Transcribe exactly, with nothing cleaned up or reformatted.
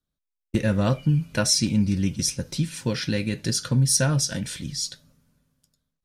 Wir erwarten, dass sie in die Legislativvorschläge des Kommissars einfließt.